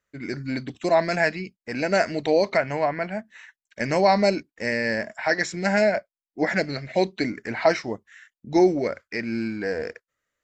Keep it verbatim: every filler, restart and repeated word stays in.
اللي الدكتور عملها دي، اللي انا متوقع ان هو عملها، ان هو عمل آه، حاجه اسمها، واحنا بنحط ال- الحشوه جوه ال-